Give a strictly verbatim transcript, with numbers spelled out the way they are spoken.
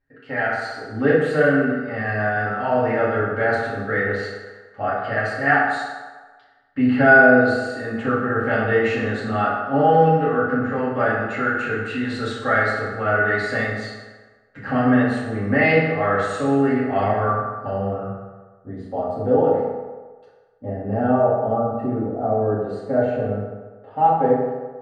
Podcasts, Libsyn, and all the other best and greatest podcast apps. Because Interpreter Foundation is not owned or controlled by the Church of Jesus Christ of Latter-day Saints, the comments we make are solely our own responsibility. And now on to our discussion topic.